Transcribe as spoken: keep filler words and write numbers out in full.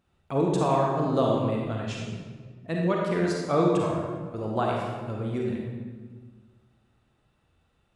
Otar alone may punish me, and what cares Otar for the life of a eunuch?